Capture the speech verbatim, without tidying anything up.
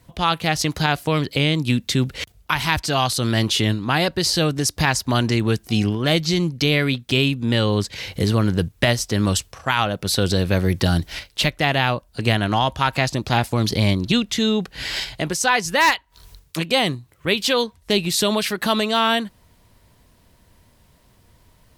podcasting platforms and YouTube. I have to also mention my episode this past Monday with the legendary Gabe Mills is one of the best and most proud episodes I've ever done. Check that out, again, on all podcasting platforms and YouTube. And besides that, again, Rachel, thank you so much for coming on.